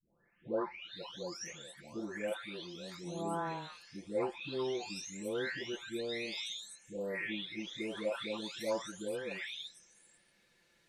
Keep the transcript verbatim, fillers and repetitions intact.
Right, right now. It is absolutely unbelievable. Wow. He's old school, he's new to this game, uh, he, he fills out twenty flights a day.